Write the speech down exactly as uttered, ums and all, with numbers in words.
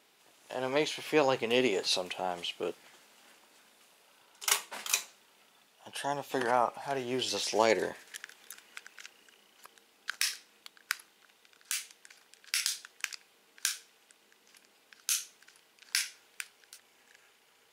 And it makes me feel like an idiot sometimes, but I'm trying to figure out how to use this lighter.